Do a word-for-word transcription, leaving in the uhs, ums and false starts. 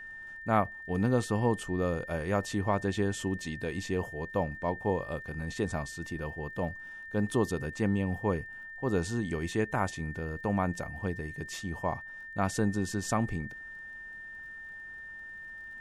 那我那个时候除了呃要企划这些书籍的一些活动，包括呃可能现场实体的活动，跟作者的见面会，或者是有一些大型的动漫展会的一个企划，那甚至是商品